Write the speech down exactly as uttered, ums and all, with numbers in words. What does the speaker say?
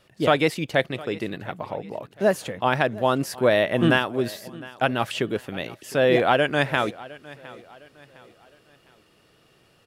Yeah. So I guess you technically didn't have a whole block. That's true. I had one square, and mm. that was enough sugar for me. So yeah. I don't know how...